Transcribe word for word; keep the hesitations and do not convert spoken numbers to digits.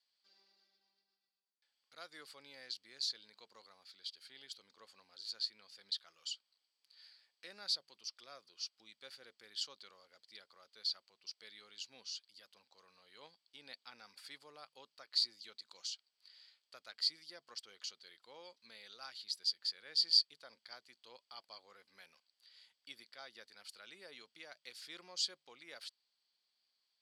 Ραδιοφωνία ες μπι ες, ελληνικό πρόγραμμα, φίλες και φίλοι. Στο μικρόφωνο μαζί σας είναι ο Θέμης Καλός. Ένας από τους κλάδους που υπέφερε περισσότερο, αγαπητοί ακροατές, από τους περιορισμούς για τον κορονοϊό είναι αναμφίβολα ο ταξιδιωτικός. Τα ταξίδια προς το εξωτερικό, με ελάχιστες εξαιρέσεις, ήταν κάτι το απαγορευμένο. Ειδικά για την Αυστραλία, η οποία εφήρμοσε πολύ αυστηρά